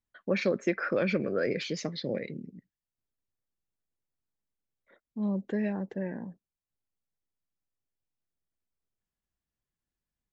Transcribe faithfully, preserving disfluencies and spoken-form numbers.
我手机壳什么的也是小熊维尼。哦，对呀，对呀，